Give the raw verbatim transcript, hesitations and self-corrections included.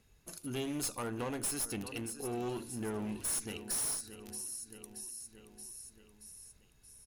Limbs are non-existent in all known snakes.